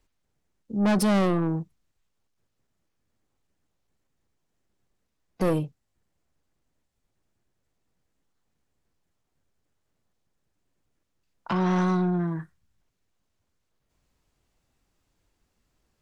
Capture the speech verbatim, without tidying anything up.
맞아요. 네. 아,